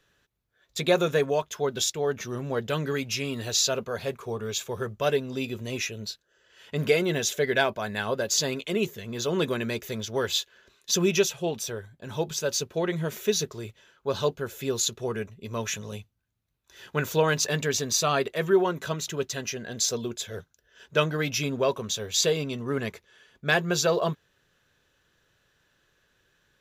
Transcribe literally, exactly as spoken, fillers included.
Together they walk toward the storage room where Dungaree Jean has set up her headquarters for her budding League of Nations. And Gagnon has figured out by now that saying anything is only going to make things worse, so he just holds her and hopes that supporting her physically will help her feel supported emotionally. When Florence enters inside, everyone comes to attention and salutes her. Dungaree Jean welcomes her, saying in Runic, "Mademoiselle Um..."